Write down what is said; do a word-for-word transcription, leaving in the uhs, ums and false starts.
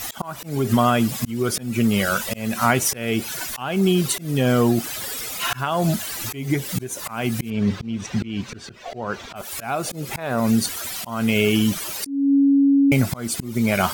talking with my U S engineer and I say, I need to know how big this I-beam needs to be to support a thousand pounds on a hoist moving at a